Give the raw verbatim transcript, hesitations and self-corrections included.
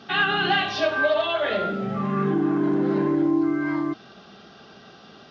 Let your glory